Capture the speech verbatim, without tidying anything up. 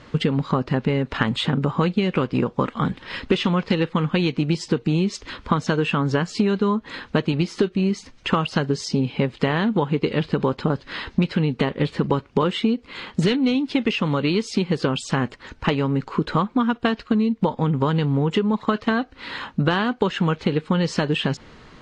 موج مخاطب پنجشنبه های رادیو قرآن به شماره تلفن های دویست و بیست پانصد و شانزده سی و دو و دویست و بیست چهارصد و سی هفده واحد ارتباطات میتونید در ارتباط باشید. ضمن اینکه به شماره سی هزار و صد پیام کوتاه محبت کنید با عنوان موج مخاطب و با شماره تلفن صد و شصت